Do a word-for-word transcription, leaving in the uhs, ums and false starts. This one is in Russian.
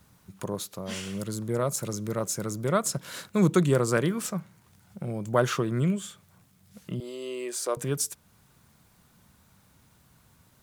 просто разбираться, разбираться и разбираться. Ну, в итоге я разорился, вот, большой минус, и, соответственно,